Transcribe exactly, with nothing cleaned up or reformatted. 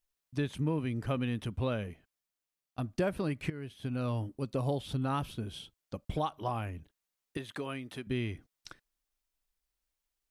this movie coming into play. I'm definitely curious to know what the whole synopsis, the plot line, is going to be.